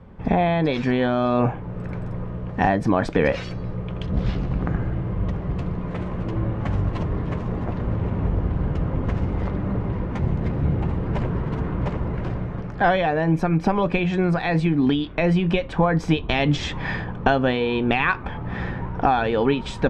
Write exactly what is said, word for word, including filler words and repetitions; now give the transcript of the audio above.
And Adriel adds more spirit. Oh yeah, then some some locations as you le as you get towards the edge of a map, uh, you'll reach the